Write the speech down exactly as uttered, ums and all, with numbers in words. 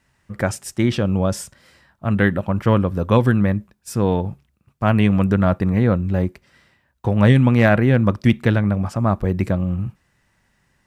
broadcast station was under the control of the government. So, paano yung mundo natin ngayon? Like, kung ngayon mangyari yun, mag-tweet ka lang ng masama, pwede kang